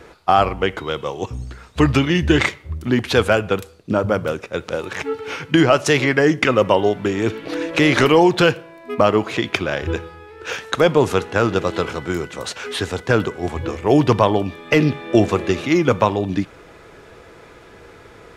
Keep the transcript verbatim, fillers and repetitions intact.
Arme kwebbel. Verdrietig liep ze verder naar mijn melkherberg. Nu had ze geen enkele ballon meer. Geen grote, maar ook geen kleine. Kwebbel vertelde wat er gebeurd was. Ze vertelde over de rode ballon en over de gele ballon die